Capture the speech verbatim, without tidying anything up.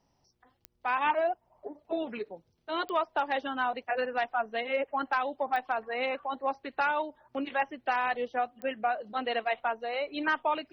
para o público. Tanto o Hospital Regional de Cajazeiras vai fazer, quanto a U P A vai fazer, quanto o Hospital Universitário J. Bandeira vai fazer, e na Policlínica